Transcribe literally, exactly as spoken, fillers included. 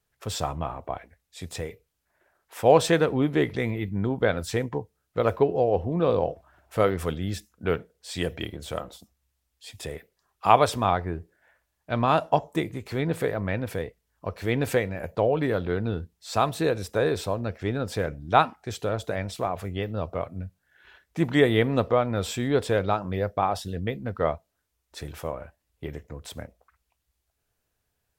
for samme arbejde. Citat. Fortsætter udviklingen i den nuværende tempo, vil der gå over hundrede år, før vi får lige løn, siger Birgit Sørensen. Citat. Arbejdsmarkedet er meget opdelt i kvindefag og mandefag, og kvindefagene er dårligere lønnet. Samtidig er det stadig sådan, at kvinderne tager langt det største ansvar for hjemmet og børnene. De bliver hjemme, når børnene er syge, og tager langt mere barsel, end mændene gør, tilføjer Jette Knutzmann.